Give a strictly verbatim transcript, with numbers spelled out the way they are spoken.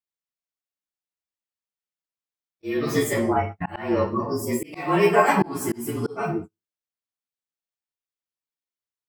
Eu não sei se é Muay Thai ou alguma coisa assim. Agora ele tá na Rússia, ele se mudou pra Rússia.